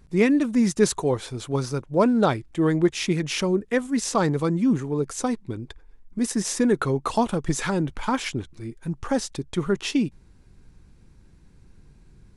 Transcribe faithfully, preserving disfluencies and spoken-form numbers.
The end of these discourses was that one night during which she had shown every sign of unusual excitement, Missus Sinico caught up his hand passionately and pressed it to her cheek.